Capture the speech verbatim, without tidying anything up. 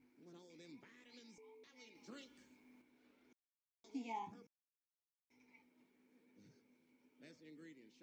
with all them vitamins and drink. Yeah. That's the ingredient.